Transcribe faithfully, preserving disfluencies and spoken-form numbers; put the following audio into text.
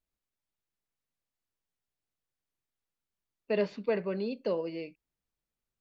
Pero es súper bonito, oye.